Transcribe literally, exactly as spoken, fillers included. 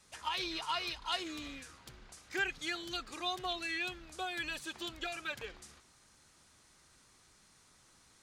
Ay ay ay! kırk yıllık Romalıyım, böyle sütun görmedim.